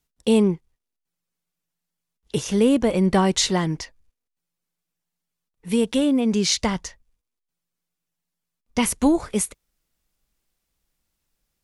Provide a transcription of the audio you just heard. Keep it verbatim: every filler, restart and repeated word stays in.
In. Ich lebe in Deutschland. Wir gehen in die Stadt. Das Buch ist